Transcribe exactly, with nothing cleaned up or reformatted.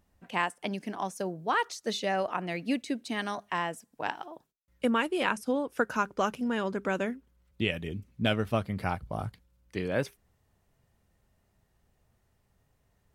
podcast, and you can also watch the show on their YouTube channel as well. Am I the asshole for cock blocking my older brother? Yeah, dude. Never fucking cock block. Dude, that's